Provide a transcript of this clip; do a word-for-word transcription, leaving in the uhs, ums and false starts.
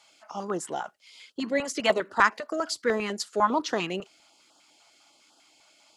always love. He brings together practical experience, formal training,